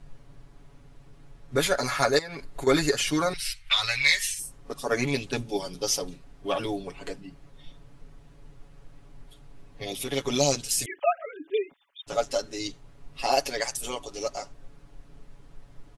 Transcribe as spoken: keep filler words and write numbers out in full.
باشا انا حاليا كواليتي اشورنس على ناس متخرجين من طب وهندسه و- وعلوم والحاجات دي. يعني الفكره كلها انت السي في اشتغلت قد ايه، حققت نجاحات في شغلك ولا لا.